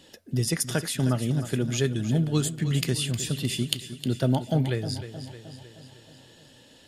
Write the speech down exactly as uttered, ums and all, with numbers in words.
Des extractions marines ont fait l'objet de nombreuses publications scientifiques, notamment anglaises.